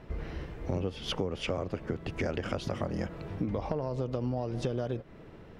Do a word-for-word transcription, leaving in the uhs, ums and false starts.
Onu da skora çağırdık, götürdük, gəldik xəstəxanaya. Hal-hazırda müalicələri